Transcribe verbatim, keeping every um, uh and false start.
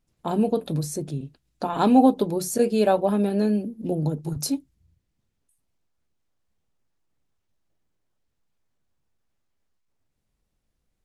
아무것도 못 쓰기. 그러니까 아무것도 못 쓰기라고 하면은 뭔가 뭐지?